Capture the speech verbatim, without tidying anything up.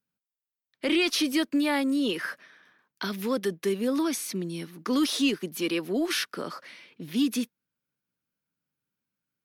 Речь идет не о них, а вот довелось мне в глухих деревушках видеть